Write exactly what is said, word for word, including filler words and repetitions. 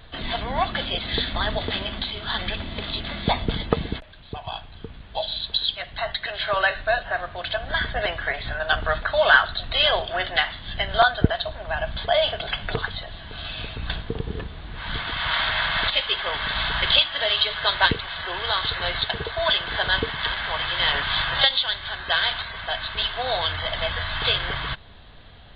have rocketed by a whopping two hundred fifty percent. Summer wasps. Yes, pest control experts have reported a massive increase in the number of call-outs to deal with nests in London. They're talking about a plague of little blighters. Typical. The kids have only just gone back to school after the most appalling summer, and what do you know? The sunshine comes out, but be warned, there's a sting